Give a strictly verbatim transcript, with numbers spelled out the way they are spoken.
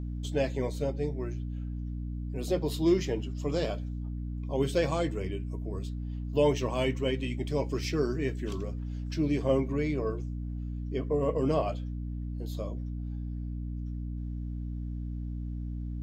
snacking on something, where you know, simple solutions for that. Always stay hydrated, of course. As long as you're hydrated, you can tell for sure if you're uh, truly hungry or, or or not. And so